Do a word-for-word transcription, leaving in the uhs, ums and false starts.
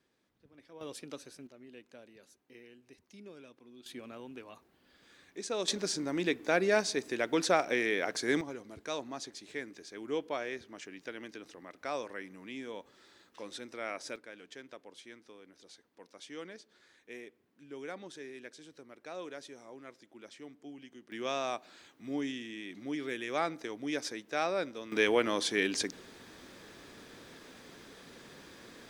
Usted manejaba doscientas sesenta mil hectáreas. ¿El destino de la producción a dónde va? Esas doscientas sesenta mil hectáreas, este, la colza, eh, accedemos a los mercados más exigentes. Europa es mayoritariamente nuestro mercado, Reino Unido concentra cerca del ochenta por ciento de nuestras exportaciones. Eh, logramos el acceso a este mercado gracias a una articulación público y privada muy, muy relevante o muy aceitada, en donde, bueno, el sector